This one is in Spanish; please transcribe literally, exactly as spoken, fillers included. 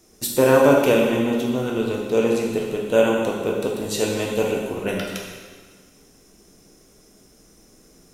Esperaba que al menos uno de los actores interpretara un papel potencialmente recurrente.